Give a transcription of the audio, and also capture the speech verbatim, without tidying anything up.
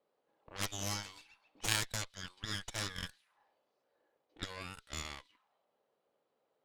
when you jack up and rear tire your um,